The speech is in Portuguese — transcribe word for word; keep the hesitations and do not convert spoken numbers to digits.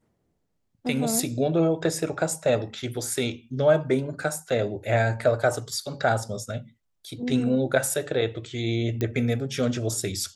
Tem o Uhum. segundo e o terceiro castelo, que você não é bem um castelo, é aquela casa dos fantasmas, né? Que tem um Uhum. lugar secreto que, dependendo de onde você